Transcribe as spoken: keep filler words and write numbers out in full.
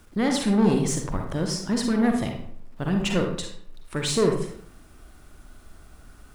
And as for me, said Porthos, I swear nothing, but I'm choked, forsooth.